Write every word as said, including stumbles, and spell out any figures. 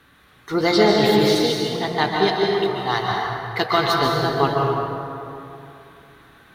Rodeja l'edifici una tàpia octogonal que consta d'una porta.